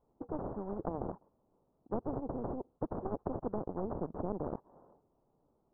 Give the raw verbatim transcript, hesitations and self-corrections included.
Because who we are. Representation, it's not just about race or gender.